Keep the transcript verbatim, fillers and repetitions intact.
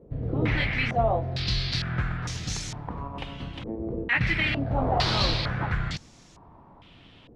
Conflict resolved. Activating combat mode.